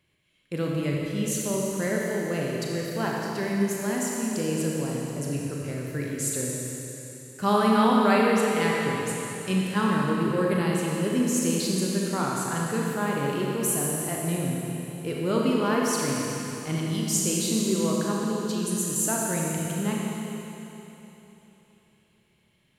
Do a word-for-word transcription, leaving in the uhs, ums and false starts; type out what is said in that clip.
It'll be a peaceful, prayerful way to reflect during these last few days of Lent as we prepare for Easter. Calling all writers and actors, Encounter will be organizing Living Stations of the Cross on Good Friday, April seventh at noon. It will be live streamed, and in each station we will accompany Jesus' suffering and connect